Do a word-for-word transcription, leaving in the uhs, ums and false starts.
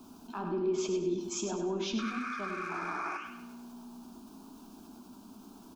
Ha delle sedi sia a Washington che a Milano.